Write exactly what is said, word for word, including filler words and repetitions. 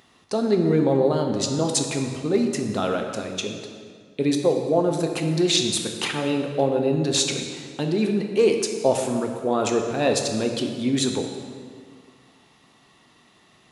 Standing room on land is not a complete indirect agent. It is but one of the conditions for carrying on an industry, and even it often requires repairs to make it usable.